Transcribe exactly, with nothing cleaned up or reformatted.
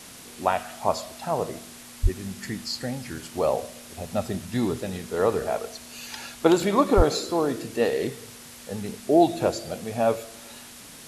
lacked hospitality. They didn't treat strangers well. It had nothing to do with any of their other habits. But as we look at our story today, in the Old Testament, we have